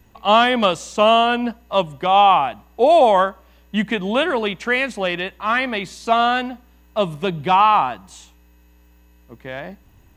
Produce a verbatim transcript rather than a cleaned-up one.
I'm a son of God. Or you could literally translate it, I'm a son of the gods. Okay?